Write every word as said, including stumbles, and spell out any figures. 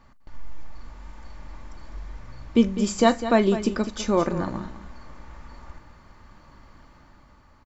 пятьдесят политиков черного